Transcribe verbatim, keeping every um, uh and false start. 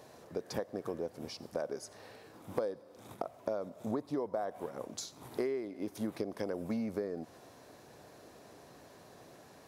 the technical definition of that is. But uh, um, with your background, A, if you can kind of weave in